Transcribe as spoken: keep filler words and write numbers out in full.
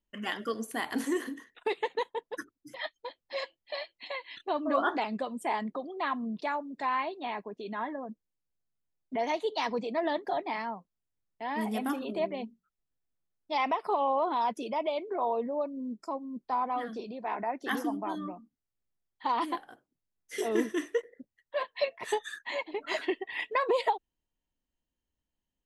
Đảng Cộng sản. Không đúng, Ủa? Đảng Cộng sản cũng nằm trong cái nhà của chị nói luôn, để thấy cái nhà của chị nó lớn cỡ nào. Đó, Là nhà em Bác suy nghĩ tiếp đi. Hồ. Nhà Bác Hồ hả? Chị đã đến rồi luôn, không to đâu, À, chị đi vào đó chị à đi vòng không to. vòng rồi. Hả? Dạ. Ừ. Nó biết không?